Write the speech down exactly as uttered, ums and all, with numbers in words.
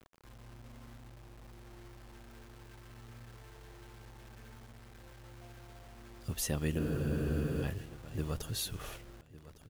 Observez le mal de votre souffle.